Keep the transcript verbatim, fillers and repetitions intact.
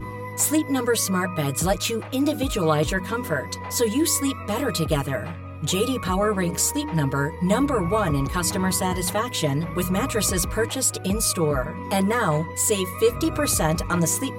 Sleep Number smart beds let you individualize your comfort so you sleep better together. J D Power ranks Sleep Number number one in customer satisfaction with mattresses purchased in-store. And now, save fifty percent on the Sleep